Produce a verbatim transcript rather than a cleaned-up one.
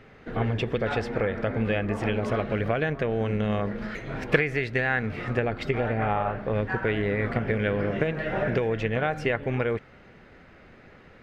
Am început acest proiect acum doi ani de zile la Sala Polivalentă, un treizeci de ani de la câștigarea Cupei Campionilor Europeni, două generații, acum reușim